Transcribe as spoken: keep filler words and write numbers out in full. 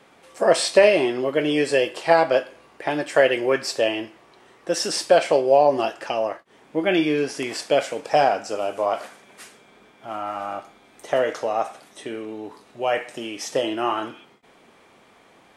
For our stain, we're going to use a Cabot penetrating wood stain. This is special walnut color. We're going to use these special pads that I bought, uh, terry cloth, to wipe the stain on.